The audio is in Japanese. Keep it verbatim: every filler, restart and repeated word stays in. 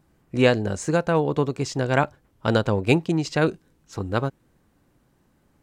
リアルな姿をお届けしながらあなたを元気にしちゃう、そんな番組。